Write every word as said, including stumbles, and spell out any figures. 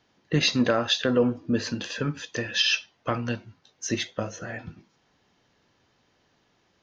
In der bildlichen Darstellung müssen fünf der Spangen sichtbar sein.